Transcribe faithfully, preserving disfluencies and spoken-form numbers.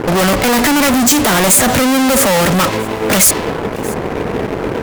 e la camera digitale sta prendendo forma. Presso